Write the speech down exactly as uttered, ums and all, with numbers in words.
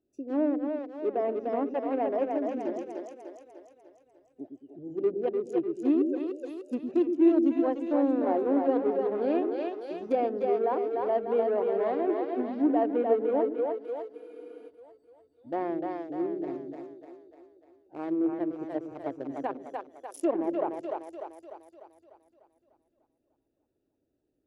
Si nous, eh ben, les gens savent la lettre, vous voulez dire que ces petits qui triturent du poisson à longueur de journée viennent de là laver leurs mains, vous lavez le dos. Ben, ben, ah, mais ça ne se passe pas comme ça. Sûrement pas.